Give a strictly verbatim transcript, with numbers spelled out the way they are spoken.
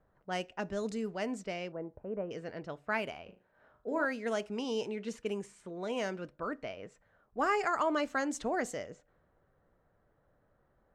like a bill due Wednesday when payday isn't until Friday. Or you're like me and you're just getting slammed with birthdays. Why are all my friends Tauruses?